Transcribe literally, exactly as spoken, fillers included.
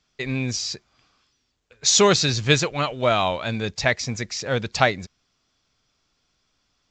Titans sources visit went well, and the Texans ex- or the Titans